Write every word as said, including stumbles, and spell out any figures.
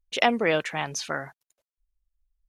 embryo transfer.